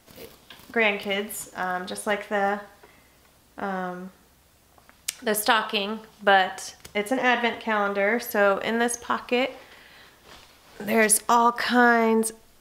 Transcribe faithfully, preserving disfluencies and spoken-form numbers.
grandkids, um, just like the um, the stocking, but it's an advent calendar. So in this pocket, there's all kinds